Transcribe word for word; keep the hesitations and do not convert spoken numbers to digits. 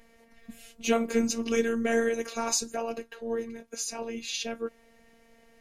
Junkins would later marry the class valedictorian Sally Shever.